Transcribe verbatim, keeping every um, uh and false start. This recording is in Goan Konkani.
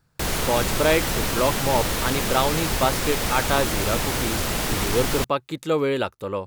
स्कॉच ब्राईट फुटलॉक मॉप आनी ब्रावनीज बास्केट आटा झीरा कुकीज डिलिव्हर करपाक कितलो वेळ लागतलो ?